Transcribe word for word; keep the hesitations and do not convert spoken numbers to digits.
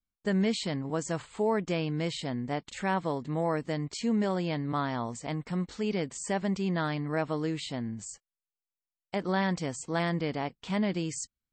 The mission was a four-day mission that traveled more than two million miles and completed seventy-nine revolutions. Atlantis landed at Kennedy